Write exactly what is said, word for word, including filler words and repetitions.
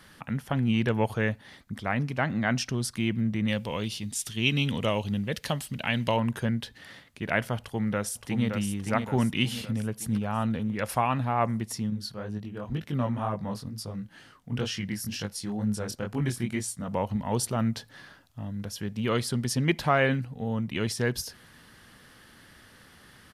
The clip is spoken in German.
Anfang jeder Woche einen kleinen Gedankenanstoß geben, den ihr bei euch ins Training oder auch in den Wettkampf mit einbauen könnt. Geht einfach darum, dass Dinge, dass die Dinge, Sakko und ich in den letzten Jahren irgendwie erfahren haben, beziehungsweise die wir auch mitgenommen haben aus unseren unterschiedlichsten Stationen, sei es bei Bundesligisten, aber auch im Ausland, dass wir die euch so ein bisschen mitteilen und ihr euch selbst